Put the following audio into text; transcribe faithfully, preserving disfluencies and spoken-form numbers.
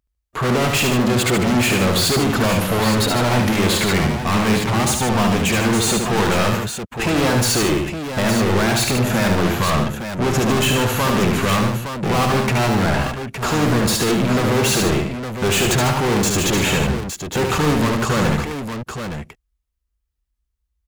Production and distribution of City Club forums on IdeaStream are made possible by the generous support of P N C and the Raskin Family Fund, with additional funding from Robert Conrad, Cleveland State University, the Chautauqua Institution, the Cleveland Clinic.